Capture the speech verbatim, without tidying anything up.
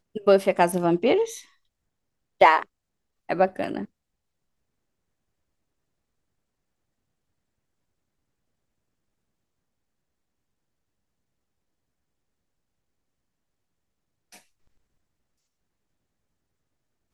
Buffy a Casa Vampiros? Já, é bacana.